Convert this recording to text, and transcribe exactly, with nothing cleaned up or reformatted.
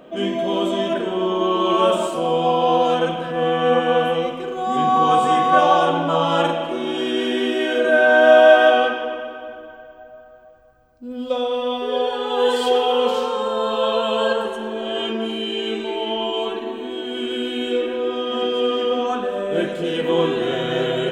Chi voleva